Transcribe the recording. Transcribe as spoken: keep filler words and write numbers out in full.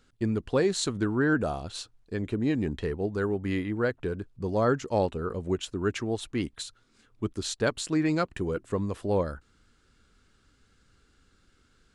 In the place of the reredos and communion table, there will be erected the large altar of which the ritual speaks, with the steps leading up to it from the floor.